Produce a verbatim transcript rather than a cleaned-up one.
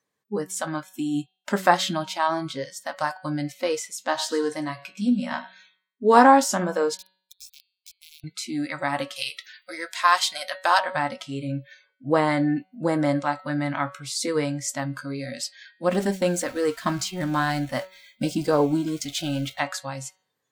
with some of the professional challenges that Black women face, especially within academia. What are some of those to eradicate, or you're passionate about eradicating when women, Black women, are pursuing STEM careers? What are the things that really come to your mind that make you go, we need to change X, Y, Z?